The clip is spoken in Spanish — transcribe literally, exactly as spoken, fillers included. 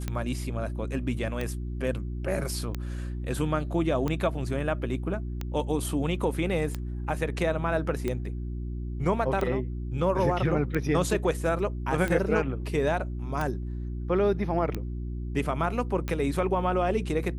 malísimas las cosas. El villano es perverso. Es un man cuya única función en la película, o, o su único fin es hacer quedar mal al presidente. No matarlo, okay. no robarlo, no secuestrarlo, no hacerlo secuestrarlo. quedar mal. Solo difamarlo. Difamarlo porque le hizo algo malo a él y quiere que